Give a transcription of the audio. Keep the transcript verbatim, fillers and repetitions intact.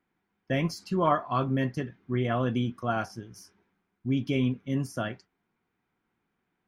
Thanks to our augmented reality glasses, we gain insight.